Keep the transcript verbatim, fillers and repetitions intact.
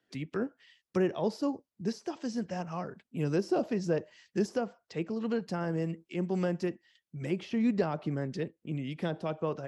deeper, but it also, this stuff isn't that hard. You know, this stuff is that this stuff, take a little bit of time in, implement it, make sure you document it. You know, you kind of talked about that.